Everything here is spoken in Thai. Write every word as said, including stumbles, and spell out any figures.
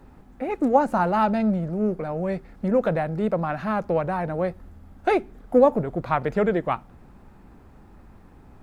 เอ๊ะกูว่าซาร่าแม่งมีลูกแล้วเว้ยมีลูกกับแดนดี้ประมาณห้าตัวได้นะเว้ยเฮ้ยกูว่ากูเดี๋ยวกูพาไปเที่ยวด้วยดีกว่า